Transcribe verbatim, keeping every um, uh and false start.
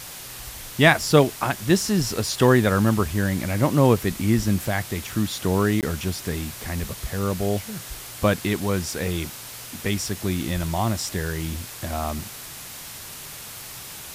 Yeah, so uh, this is a story that I remember hearing, and I don't know if it is in fact a true story or just a kind of a parable, sure. but it was a basically in a monastery. Um,